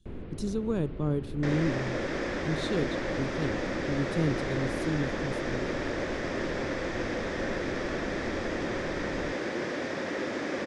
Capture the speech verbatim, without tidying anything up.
It is a word borrowed from the English, and should, we think, be returned to them as soon as possible.